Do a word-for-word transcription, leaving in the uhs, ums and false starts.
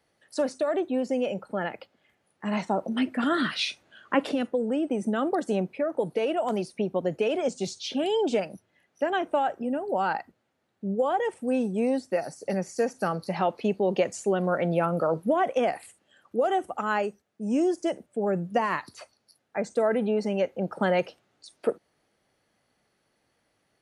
So I started using it in clinic, and I thought, oh my gosh, I can't believe these numbers, the empirical data on these people. The data is just changing. Then I thought, you know what? What if we use this in a system to help people get slimmer and younger? What if? What if I used it for that? I started using it in clinic.